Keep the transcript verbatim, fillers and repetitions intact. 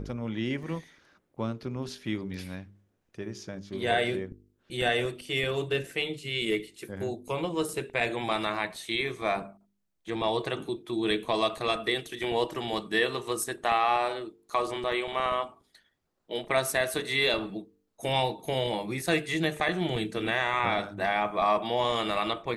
tanto no livro quanto nos filmes, né? Interessante o E aí, roteiro. e aí o que eu defendi é que, Aham. tipo, quando você pega uma narrativa de uma outra cultura e coloca ela dentro de um outro modelo, você tá causando aí uma, um processo de... Com, com, isso a Disney faz muito, né? A, Faz, né? a, a Moana lá na